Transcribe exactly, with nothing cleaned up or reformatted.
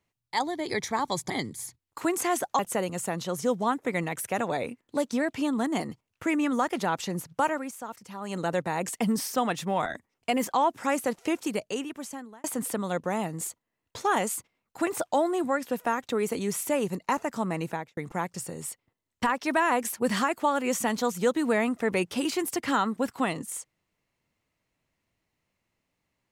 Elevate your travel stance. Quince has all-setting essentials you'll want for your next getaway, like European linen, premium luggage options, buttery soft Italian leather bags, and so much more. And is all priced at fifty to eighty percent less than similar brands. Plus, Quince only works with factories that use safe and ethical manufacturing practices. Pack your bags with high-quality essentials you'll be wearing for vacations to come with Quince.